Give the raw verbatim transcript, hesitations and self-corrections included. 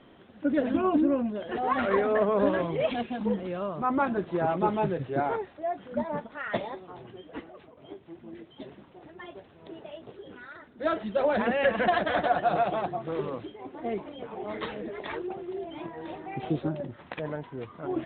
这个肉是肉的。哎呦，哎呦，慢慢的夹，慢慢的夹。不要挤到它怕呀。不要挤在外面。哎，先生，在那个上面。